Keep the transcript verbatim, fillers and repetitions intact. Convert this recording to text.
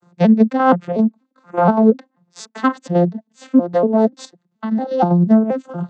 in the gathering crowd scattered through the woods and along the river.